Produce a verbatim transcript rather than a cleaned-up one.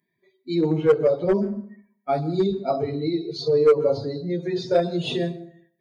И уже потом они обрели свое последнее пристанище